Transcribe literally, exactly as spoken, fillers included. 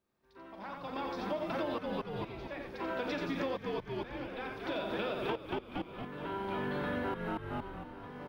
How come Marx is wonderful? That just before, after.